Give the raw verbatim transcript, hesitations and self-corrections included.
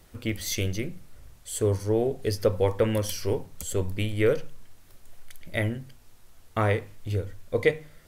keeps changing. So row is the bottommost row, so B here and I here. Okay,